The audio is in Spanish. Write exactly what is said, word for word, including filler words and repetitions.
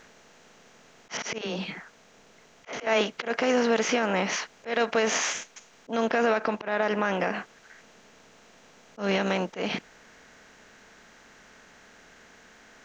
Sí, sí hay, creo que hay dos versiones, pero pues nunca se va a comparar al manga, obviamente.